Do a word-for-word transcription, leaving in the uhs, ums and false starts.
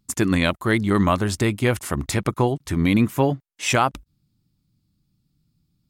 Instantly upgrade your Mother's Day gift from typical to meaningful. Shop